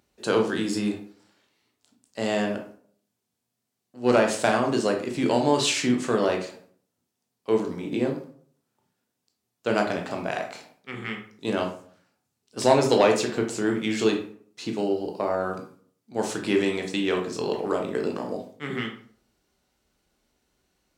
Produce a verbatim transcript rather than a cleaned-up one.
to Over Easy. And what I found is like if you almost shoot for like over medium, they're not going to come back. Mm-hmm. You know, as long as the whites are cooked through, usually people are more forgiving if the yolk is a little runnier than normal. Mm-hmm.